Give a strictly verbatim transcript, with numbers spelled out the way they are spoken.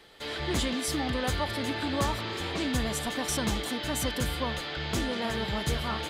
Le gémissement de la porte du couloir. Il ne laissera personne entrer, pas cette fois. Il est là, le roi des rats.